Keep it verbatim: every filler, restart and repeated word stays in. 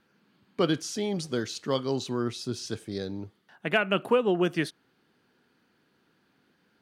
But it seems their struggles were Sisyphean. I got in a quibble with you.